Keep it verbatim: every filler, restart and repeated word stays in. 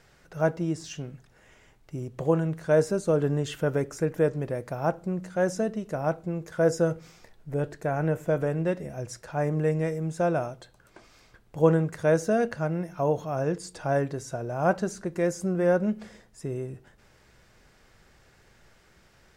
Radieschen. Die Brunnenkresse sollte nicht verwechselt werden mit der Gartenkresse. Die Gartenkresse wird gerne verwendet als Keimlinge im Salat. Brunnenkresse kann auch als Teil des Salates gegessen werden. Sie